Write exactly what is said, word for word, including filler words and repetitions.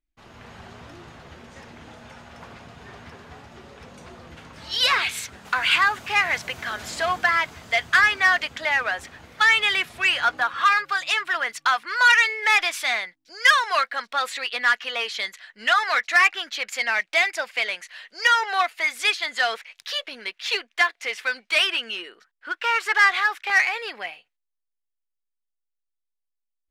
Yes! Our healthcare has become so bad that I now declare us finally free of the harmful influence of modern medicine. No more compulsory inoculations, no more tracking chips in our dental fillings, no more physician's oath keeping the cute doctors from dating you. Who cares about healthcare anyway?